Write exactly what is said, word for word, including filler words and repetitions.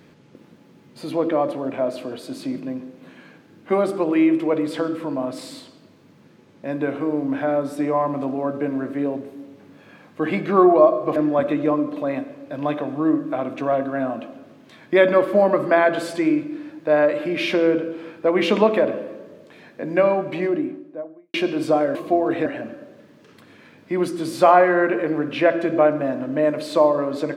This is what God's word has for us this evening. Who has believed what he's heard from us, and to whom has the arm of the Lord been revealed? For he grew up before him like a young plant, and like a root out of dry ground. He had no form of majesty that he should that we should look at him, and no beauty that we should desire for him. He was desired and rejected by men, a man of sorrows and